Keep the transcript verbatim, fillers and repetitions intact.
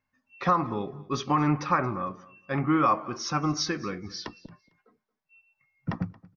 Campbell was born in Tynemouth and grew up with seven siblings.